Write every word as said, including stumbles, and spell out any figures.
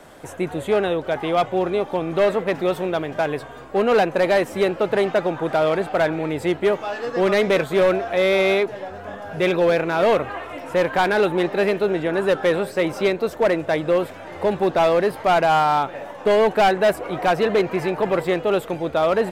Institución Educativa Purnio con dos objetivos fundamentales. Uno, la entrega de ciento treinta computadores para el municipio, una inversión eh, del gobernador cercana a los mil trescientos millones de pesos, seiscientos cuarenta y dos computadores para todo Caldas y casi el veinticinco por ciento de los computadores